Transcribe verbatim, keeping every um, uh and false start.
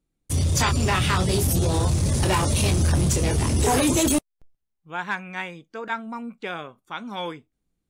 talking about how they feel about him coming to their backyard. Và hàng ngày tôi đang mong chờ phản hồi